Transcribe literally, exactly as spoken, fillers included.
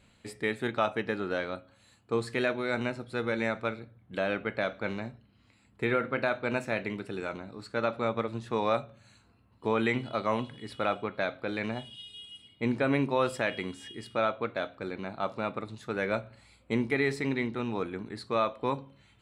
तेज़ फिर काफ़ी तेज़ हो जाएगा। तो उसके लिए आपको करना है, सबसे पहले यहाँ पर डायलर पे टैप करना है, थ्री डॉट पे टैप करना है, सेटिंग पे चले जाना है। उसके बाद आपको यहाँ पर ऑप्शन शो होगा कॉलिंग अकाउंट, इस पर आपको टैप कर लेना है। इनकमिंग कॉल सेटिंग्स, इस पर आपको टैप कर लेना है। आपको यहाँ पर ऑप्शन शो हो जाएगा इंक्रीजिंग रिंगटोन वॉल्यूम, इसको आपको